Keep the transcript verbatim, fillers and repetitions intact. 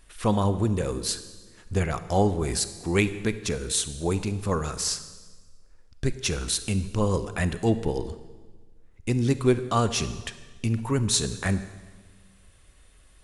From our windows, there are always great pictures waiting for us. Pictures in pearl and opal, in liquid argent, in crimson and